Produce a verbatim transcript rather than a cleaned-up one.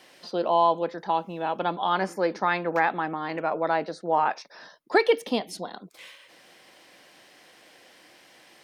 absolute awe of what you're talking about, but I'm honestly trying to wrap my mind about what I just watched. Crickets can't swim.